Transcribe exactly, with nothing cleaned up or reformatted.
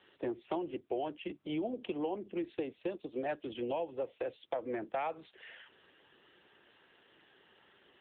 extensão de ponte e um quilômetro e seiscentos metros de novos acessos pavimentados.